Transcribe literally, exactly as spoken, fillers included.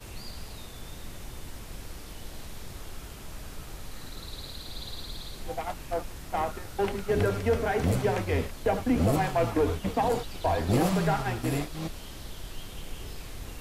In der vierunddreißigjährige, der fliegt noch einmal durch. Die Faustball, die hat er gar eingelegt.